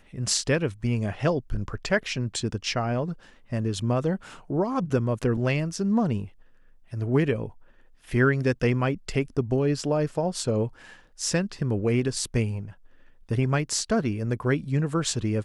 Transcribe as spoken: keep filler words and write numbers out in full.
instead of being a help and protection to the child and his mother, robbed them of their lands and money. And the widow, fearing that they might take the boy's life also, sent him away to Spain, that he might study in the great university of